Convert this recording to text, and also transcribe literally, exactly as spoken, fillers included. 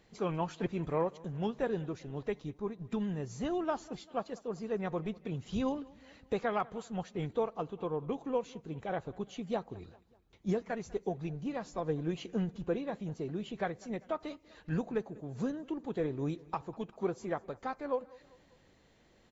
noștri prin proroci, în multe rânduri și în multe chipuri, Dumnezeu la sfârșitul acestor zile ne-a vorbit prin Fiul pe care l-a pus moștenitor al tuturor lucrurilor și prin care a făcut și veacurile. El care este oglindirea slavei Lui și întipărirea ființei Lui și care ține toate lucrurile cu cuvântul puterii Lui, a făcut curățirea păcatelor